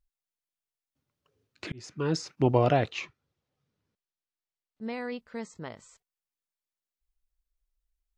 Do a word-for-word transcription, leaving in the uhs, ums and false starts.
کریسمس مبارک. Merry Christmas.